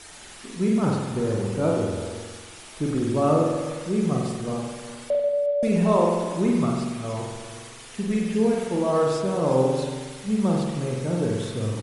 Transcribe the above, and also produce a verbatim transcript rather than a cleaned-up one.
We must bear with others. To be loved, we must love. To be helped, we must help. To be joyful ourselves, we must make others so.